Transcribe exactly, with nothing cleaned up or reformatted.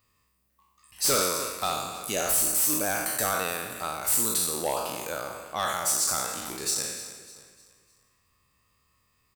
So, um, yeah, I flew, flew back, got in, uh, flew into Milwaukee. Uh, our house is kind of equidistant.